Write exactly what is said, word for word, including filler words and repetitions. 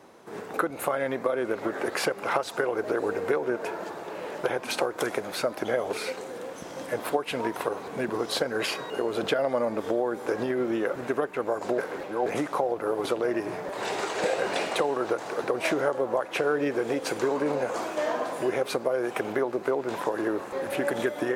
Couldn't find anybody that would accept the hospital if they were to build it. They had to start thinking of something else. And fortunately for neighborhood centers, there was a gentleman on the board that knew the uh, director of our board. He called her, it was a lady, and he told her that, don't you have a charity that needs a building? We have somebody that can build a building for you if you can get the